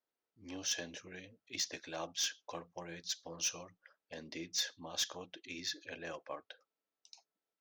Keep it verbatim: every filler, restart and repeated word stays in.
New Century is the club's corporate sponsor and its mascot is a leopard.